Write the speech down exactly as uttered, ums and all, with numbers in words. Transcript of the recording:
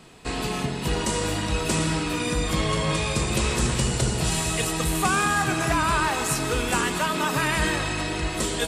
It's the fire in the eyes, the lines on the hand.